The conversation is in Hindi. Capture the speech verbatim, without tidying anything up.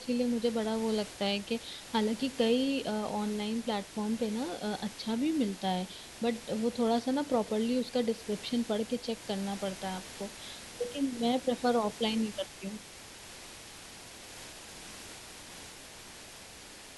इसीलिए मुझे बड़ा वो लगता है कि हालांकि कई ऑनलाइन प्लेटफॉर्म पे ना अ, अच्छा भी मिलता है, बट वो थोड़ा सा ना प्रॉपरली उसका डिस्क्रिप्शन पढ़ के चेक करना पड़ता है आपको। लेकिन मैं प्रेफर ऑफलाइन ही करती हूँ।